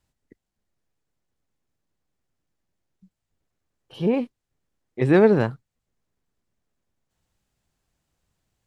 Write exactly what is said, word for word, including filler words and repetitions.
¿Qué? ¿Es de verdad?